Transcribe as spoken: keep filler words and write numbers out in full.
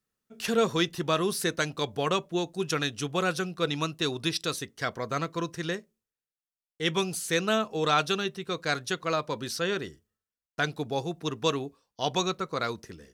ନିରକ୍ଷର ହୋଇଥିବାରୁ ସେ ତାଙ୍କ ବଡ଼ ପୁଅକୁ ଜଣେ ଯୁବରାଜଙ୍କ ନିମନ୍ତେ ଉଦ୍ଦିଷ୍ଟ ଶିକ୍ଷା ପ୍ରଦାନ କରୁଥିଲେ ଏବଂ ସେନା ଓ ରାଜନୈତିକ କାର୍ଯ୍ୟକଳାପ ବିଷୟରେ ତାଙ୍କୁ ବହୁ ପୂର୍ବରୁ ଅବଗତ କରାଉଥିଲେ।